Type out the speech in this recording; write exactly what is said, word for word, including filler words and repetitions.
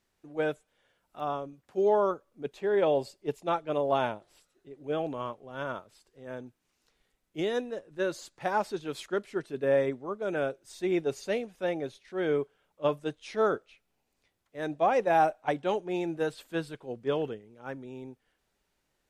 with um, poor materials, it's not going to last. It will not last. And in this passage of Scripture today, we're going to see the same thing is true of the church. And by that, I don't mean this physical building. I mean